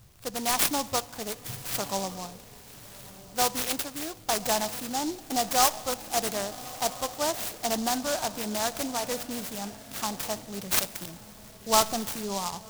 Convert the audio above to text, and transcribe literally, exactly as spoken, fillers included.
for the National Book Critics Circle Award. They'll be interviewed by Donna Seaman, an adult book editor at Booklist and a member of the American Writers Museum Contest Leadership Team. Welcome to you all.